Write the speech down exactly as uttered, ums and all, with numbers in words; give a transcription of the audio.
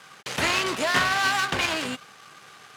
Think of me.